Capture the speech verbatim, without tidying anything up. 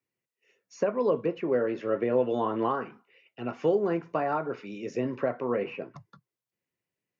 Several obituaries are available online, and a full-length biography is in preparation.